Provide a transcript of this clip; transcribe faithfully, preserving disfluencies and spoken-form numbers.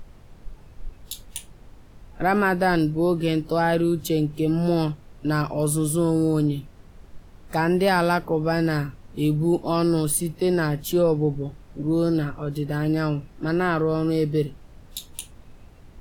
Ramadan bụ oge ntụgharị uche nke mmụọ na ọzụzụ onwe onye, ka ndị Alakụba na-ebu ọnụ site na chi ọbụbọ ruo na ọdịda anyanwụ ma na-arụ ọrụ ebere.